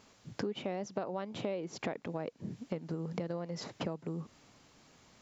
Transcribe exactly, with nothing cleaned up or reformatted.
two chairs but one chair is striped white and blue the other one is pure blue